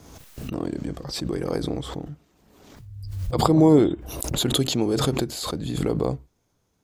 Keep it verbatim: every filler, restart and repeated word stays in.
Non, il est bien parti, bah il a raison en soi. Après moi, le seul truc qui m'embêterait peut-être ce serait de vivre là-bas.